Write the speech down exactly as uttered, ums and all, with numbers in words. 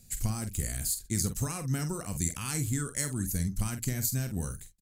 Podcast is a proud member of the I Hear Everything Podcast Network.